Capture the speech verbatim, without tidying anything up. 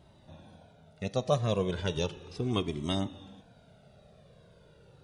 يتطهر بالحجر ثم بالماء